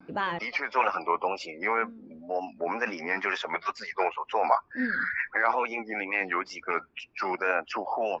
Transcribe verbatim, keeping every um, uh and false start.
对吧？的确做了很多东西，因为我我们的理念就是什么都自己动手做嘛。嗯。然后应聘里面有几个主的住户，